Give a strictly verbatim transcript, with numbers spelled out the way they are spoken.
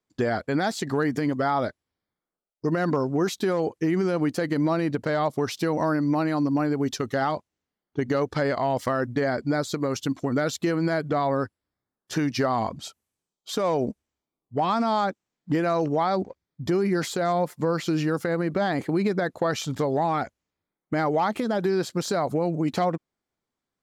debt. And that's the great thing about it. Remember, we're still, even though we're taking money to pay off, we're still earning money on the money that we took out to go pay off our debt. And that's the most important. That's giving that dollar two jobs. So why not, you know, why do it yourself versus your family bank? And we get that question a lot. Man, why can't I do this myself? Well, we talked